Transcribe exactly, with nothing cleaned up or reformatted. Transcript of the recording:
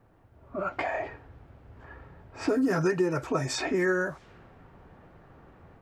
Okay. So yeah, they did a place here.